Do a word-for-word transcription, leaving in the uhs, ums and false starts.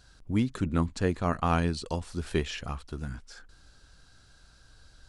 We could not take our eyes off the fish after that.